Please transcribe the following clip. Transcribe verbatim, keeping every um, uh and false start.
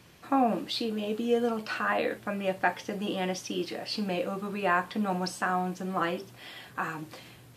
home. She may be a little tired from the effects of the anesthesia. She may overreact to normal sounds and lights. Um,